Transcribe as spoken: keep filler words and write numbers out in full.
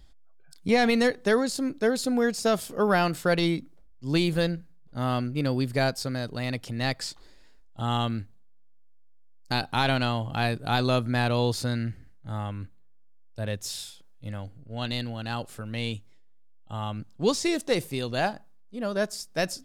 Yeah, I mean there there was some there was some weird stuff around Freddie leaving. Um, you know, we've got some Atlanta connects. Um, I I don't know. I I love Matt Olson. Um, that it's you know one in, one out for me. Um, we'll see if they feel that. You know, that's that's